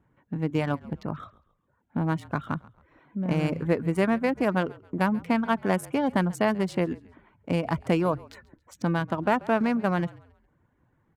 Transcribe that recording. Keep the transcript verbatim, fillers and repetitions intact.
ודיאלוג פתוח. ממש ככה. וזה מביא אותי, אבל גם כן רק להזכיר את הנושא הזה של הטיות. זאת אומרת, הרבה פעמים גם